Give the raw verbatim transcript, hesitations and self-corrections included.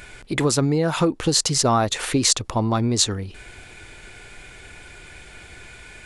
It was a mere hopeless desire to feast upon my misery.